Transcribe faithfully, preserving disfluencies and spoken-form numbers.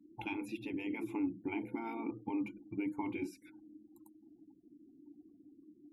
trennen sich die Wege von Blackwell und Rykodisc.